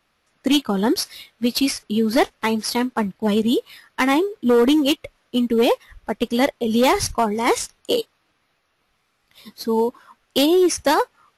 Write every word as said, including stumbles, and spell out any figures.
three columns, which is user, timestamp and query, and I am loading it into a particular alias called as A. So A is the